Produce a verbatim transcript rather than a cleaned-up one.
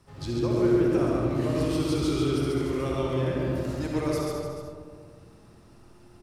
Dzień dobry, witam. Bardzo się cieszę, że jestem w Radomie. Nie po raz